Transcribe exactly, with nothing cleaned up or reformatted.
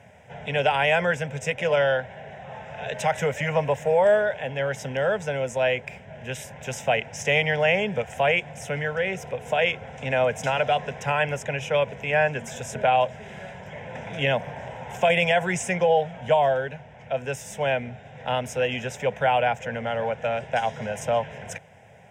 You know, the I Mers in particular, I talked to a few of them before, and there were some nerves, and it was like, just just fight. Stay in your lane, but fight. Swim your race, but fight. You know, it's not about the time that's going to show up at the end. It's just about, you know, fighting every single yard of this swim um, so that you just feel proud after, no matter what the, the outcome is. So it's